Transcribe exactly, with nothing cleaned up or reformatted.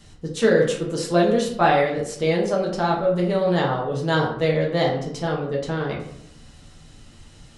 The church with the slender spire that stands on the top of the hill now was not there then to tell me the time.